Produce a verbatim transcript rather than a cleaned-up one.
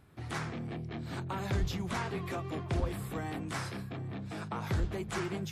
I heard you had a couple boyfriends. I heard they didn't